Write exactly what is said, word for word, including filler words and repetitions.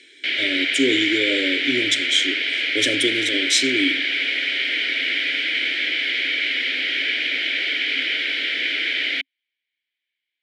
呃做一个应用程式，我想做那种心理。